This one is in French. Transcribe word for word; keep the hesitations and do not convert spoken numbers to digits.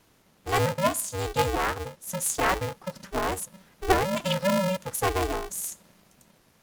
Maladresse y est gaillarde, sociable, courtoise, bonne et renommée pour sa vaillance.